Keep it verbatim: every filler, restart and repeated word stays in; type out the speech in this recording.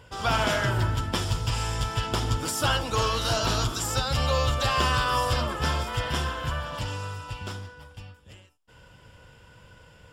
The sun goes up, the sun goes down.